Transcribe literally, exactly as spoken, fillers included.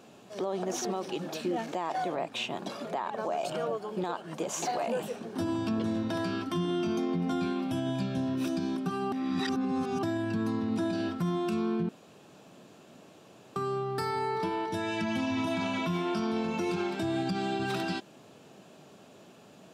blowing the smoke into that direction, that way, not this way.